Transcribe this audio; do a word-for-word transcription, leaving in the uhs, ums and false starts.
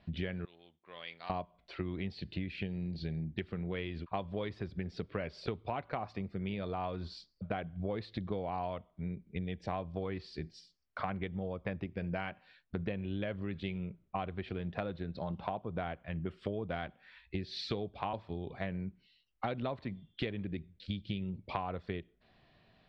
general growing up through institutions and different ways, our voice has been suppressed. So podcasting for me allows that voice to go out, and, and it's our voice. It's can't get more authentic than that. But then leveraging artificial intelligence on top of that and before that is so powerful. And I'd love to get into the geeking part of it.